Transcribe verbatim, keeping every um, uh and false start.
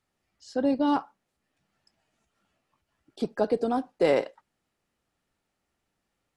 それがきっかけとなって